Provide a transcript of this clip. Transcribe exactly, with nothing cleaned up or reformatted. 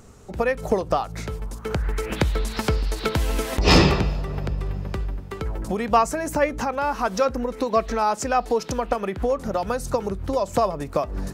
ଉପରେ ଖୋଳତାଡ଼। पुरी बासणी साई थाना हाजत मृत्यु घटना आसिला पोस्टमार्टम रिपोर्ट रमेश को मृत्यु अस्वाभाविक।